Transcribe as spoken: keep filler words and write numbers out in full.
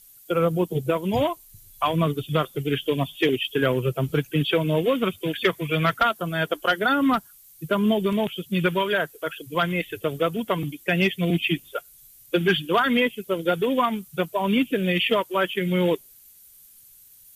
которые работают давно, а у нас государство говорит, что у нас все учителя уже там предпенсионного возраста, у всех уже накатана эта программа, и там много новшеств не добавляется, так что два месяца в году там бесконечно учиться. То бишь два месяца в году вам дополнительно еще оплачиваемый отпуск.